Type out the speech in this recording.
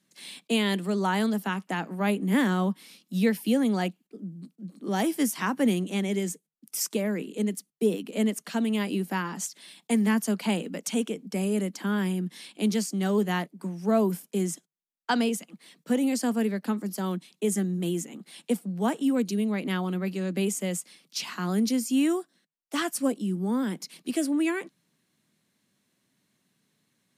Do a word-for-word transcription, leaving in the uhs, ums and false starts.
and rely on the fact that right now you're feeling like life is happening and it is scary and it's big and it's coming at you fast, and that's okay. But take it day at a time and just know that growth is amazing. Putting yourself out of your comfort zone is amazing. If what you are doing right now on a regular basis challenges you, that's what you want. Because when we aren't